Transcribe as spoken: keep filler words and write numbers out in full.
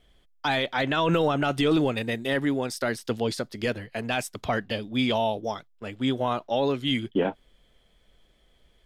I, I now know I'm not the only one, and then everyone starts to voice up together, and that's the part that we all want. Like, we want all of you yeah.